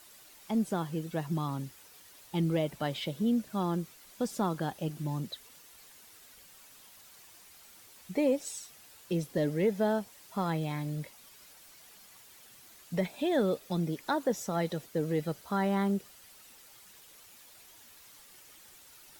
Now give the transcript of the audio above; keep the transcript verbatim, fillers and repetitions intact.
and Zahid Rahman, and read by Shaheen Khan for Saga Egmont. This is the River Payang. The hill on the other side of the River Payang